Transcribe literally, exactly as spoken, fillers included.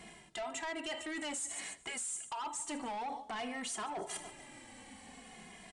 Don't try to get through this, this obstacle by yourself.